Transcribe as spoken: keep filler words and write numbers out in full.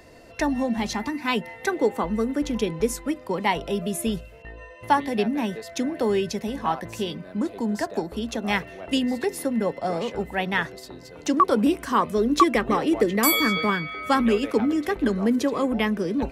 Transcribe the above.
Trong hôm hai mươi sáu tháng hai, trong cuộc phỏng vấn với chương trình This Week của đài A B C, vào thời điểm này, chúng tôi chưa thấy họ thực hiện bước cung cấp vũ khí cho Nga vì mục đích xung đột ở Ukraine. Chúng tôi biết họ vẫn chưa gạt bỏ ý tưởng đó hoàn toàn và Mỹ cũng như các đồng minh châu Âu đang gửi một